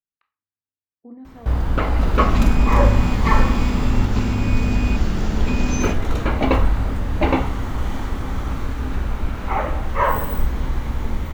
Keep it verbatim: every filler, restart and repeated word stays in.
Una